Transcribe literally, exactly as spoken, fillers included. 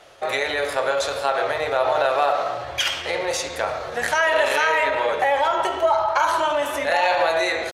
גאה להיות חבר שלך במני בהמון אהבה, עם נשיקה. לחיים, לחיים, הרמתם פה אחלה מסיבה. אה, מדהים.